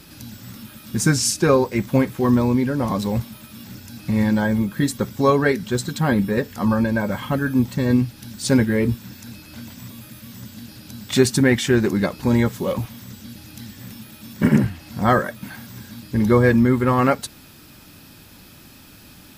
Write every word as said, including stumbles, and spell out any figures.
This is still a point four millimeter nozzle, and I've increased the flow rate just a tiny bit. I'm running at one hundred ten centigrade just to make sure that we got plenty of flow. Alright, I'm going to go ahead and move it on up to